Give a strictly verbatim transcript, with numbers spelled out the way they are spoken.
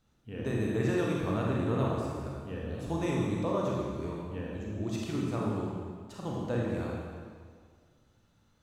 예. 근데 이제 내재적인 변화들이 일어나고 있습니다. 예. 손해율이 떨어지고 있고요. 예. 요즘 오십 킬로미터 이상으로 차도 못 달리게 하고